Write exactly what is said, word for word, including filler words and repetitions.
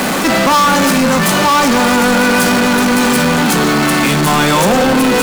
by the fire in my own